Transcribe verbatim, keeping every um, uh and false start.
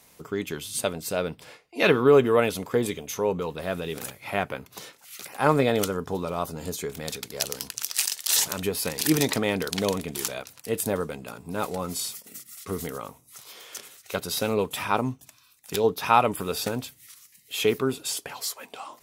for creatures, seven seven. You got to really be running some crazy control build to have that even happen. I don't think anyone's ever pulled that off in the history of Magic the Gathering. I'm just saying. Even in Commander, no one can do that. It's never been done. Not once. Prove me wrong. Got the Sentinel Totem. The old totem for the scent. Shapers, Spell Swindle.